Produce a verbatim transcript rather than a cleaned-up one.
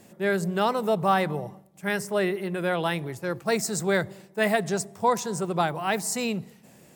There is none of the Bible translated into their language. There are places where they had just portions of the Bible. I've seen